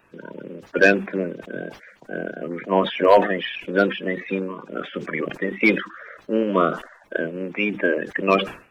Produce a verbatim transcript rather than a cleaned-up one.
perante os nossos jovens estudantes de ensino superior. Tem sido uma medida que nós